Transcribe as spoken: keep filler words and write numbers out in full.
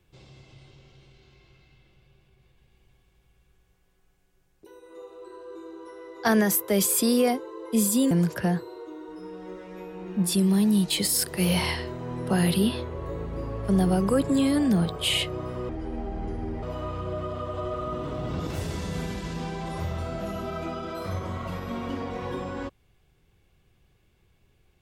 Анастасия Зиненко. Демоническое пари в новогоднюю ночь.